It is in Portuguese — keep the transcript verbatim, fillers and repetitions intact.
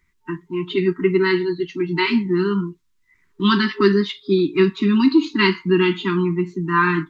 Assim, eu tive o privilégio nos últimos dez anos. Uma das coisas que eu tive muito estresse durante a universidade,